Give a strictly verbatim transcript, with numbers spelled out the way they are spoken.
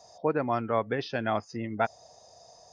خودمان را بشناسیم و